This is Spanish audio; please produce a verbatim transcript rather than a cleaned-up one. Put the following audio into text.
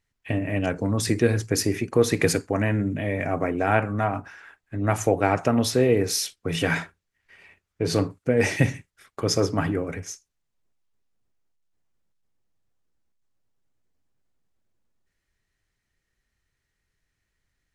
en, en algunos sitios específicos y que se ponen eh, a bailar en una, en una fogata, no sé, es pues ya, son cosas mayores.